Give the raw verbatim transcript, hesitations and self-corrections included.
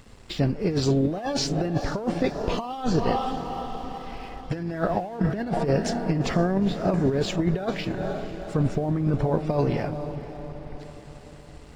is less than perfect positive, then there are benefits in terms of risk reduction from forming the portfolio.